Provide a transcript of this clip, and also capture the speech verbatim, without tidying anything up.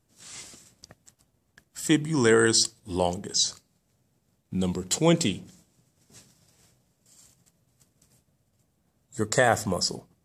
Fibularis longus. Number twenty, your calf muscle.